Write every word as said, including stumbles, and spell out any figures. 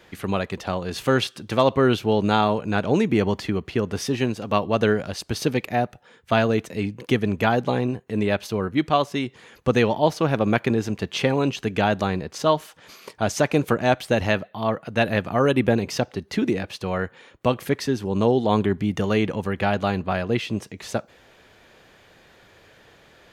from what I could tell, is first, developers will now not only be able to appeal decisions about whether a specific app violates a given guideline in the App Store review policy, but they will also have a mechanism to challenge the guideline itself. Uh, second, for apps that have are, that have already been accepted to the App Store, bug fixes will no longer be delayed over guideline violations, except